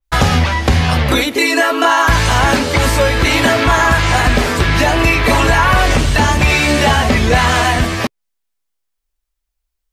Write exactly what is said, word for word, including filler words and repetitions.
Ako'y tinamaan, puso'y tinamaan, sadyang ikaw lang ang tanging dahilan.